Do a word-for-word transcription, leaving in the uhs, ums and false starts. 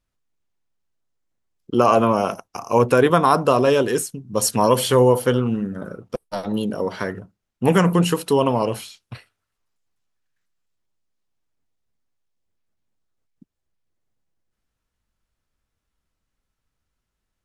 لا انا ما... هو تقريبا عدى عليا الاسم، بس ما اعرفش هو فيلم بتاع مين او حاجة. ممكن اكون شفته وانا ما اعرفش.